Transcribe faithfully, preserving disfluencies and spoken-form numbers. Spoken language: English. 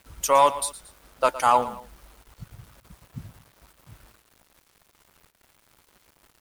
throughout the town.